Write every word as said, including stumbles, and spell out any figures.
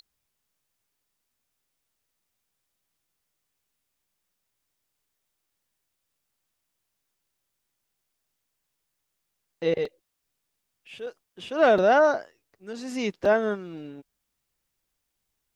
Eh, yo, yo la verdad, no sé si están